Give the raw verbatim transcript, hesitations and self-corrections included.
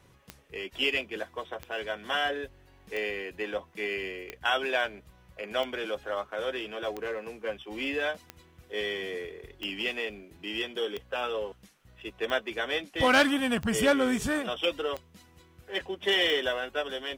eh, quieren que las cosas salgan mal, eh, de los que hablan en nombre de los trabajadores y no laburaron nunca en su vida, eh, y vienen viviendo el Estado sistemáticamente. ¿Por alguien en especial eh, lo dice? Nosotros, escuché lamentablemente